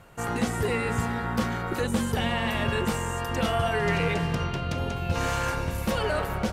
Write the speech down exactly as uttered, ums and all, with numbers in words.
This is the saddest story.